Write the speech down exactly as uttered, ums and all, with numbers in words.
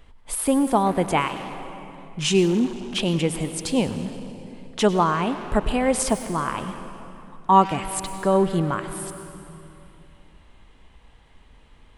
sings all the day. June changes his tune. July prepares to fly. August, go he must.